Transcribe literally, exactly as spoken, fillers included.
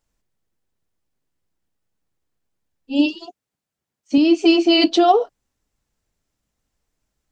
Y sí, sí, sí he hecho.